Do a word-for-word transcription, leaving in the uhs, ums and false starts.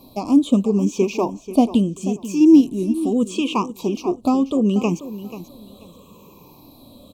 的安全部门携手，在顶级机密云服务器上存储高度敏感。